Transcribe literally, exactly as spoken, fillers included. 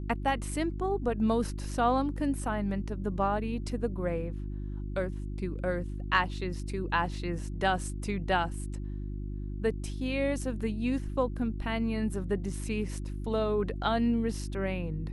At that simple but most solemn consignment of the body to the grave, earth to earth, ashes to ashes, dust to dust, the tears of the youthful companions of the deceased flowed unrestrained.